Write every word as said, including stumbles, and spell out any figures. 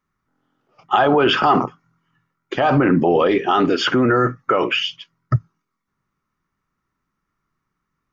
I was Hump, cabin boy on the schooner Ghost.